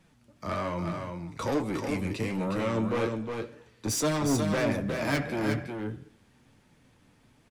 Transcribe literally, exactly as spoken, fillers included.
um, COVID, COVID even came, came around, around, but, but the sound was bad. The actor, actor